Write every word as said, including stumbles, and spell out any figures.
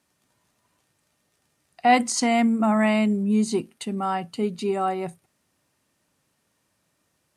Add Sam Moran music to my T G I F